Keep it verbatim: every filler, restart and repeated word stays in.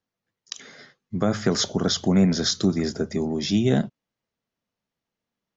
Va fer els corresponents estudis de teologia.